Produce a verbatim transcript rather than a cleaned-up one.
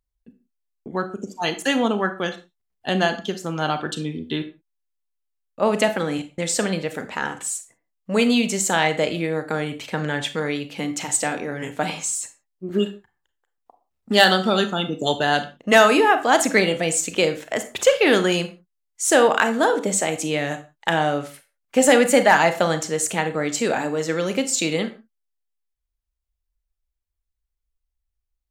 work with the clients they want to work with. And that gives them that opportunity to do. Oh, definitely. There's so many different paths. When you decide that you're going to become an entrepreneur, you can test out your own advice. Mm-hmm. Yeah, and I'll probably find it's all bad. No, you have lots of great advice to give, particularly. So I love this idea of, because I would say that I fell into this category too. I was a really good student.